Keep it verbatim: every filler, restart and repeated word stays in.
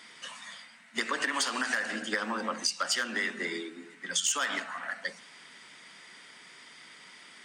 Después tenemos algunas características, digamos, de participación de, de, de los usuarios con respecto